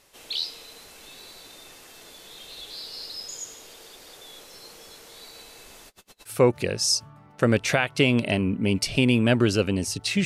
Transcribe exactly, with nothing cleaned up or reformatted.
focus from attracting and maintaining members of an institution